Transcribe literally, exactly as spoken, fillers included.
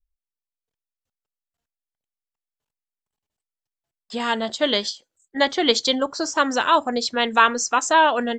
Ja, natürlich. Natürlich, den Luxus haben sie auch. Und ich meine, warmes Wasser und dann